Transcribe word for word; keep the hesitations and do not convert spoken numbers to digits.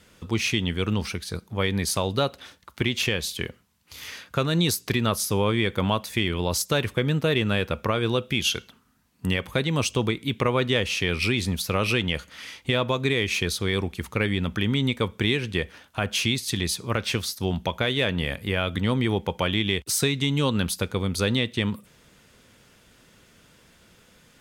допущение вернувшихся войны солдат к причастию. Канонист тринадцатого века Матфей Властарь в комментарии на это правило пишет: «Необходимо, чтобы и проводящая жизнь в сражениях, и обогряющие свои руки в крови наплеменников прежде очистились врачевством покаяния и огнем его попалили соединенным с таковым занятием